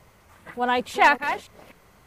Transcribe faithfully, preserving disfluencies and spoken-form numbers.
When I checked,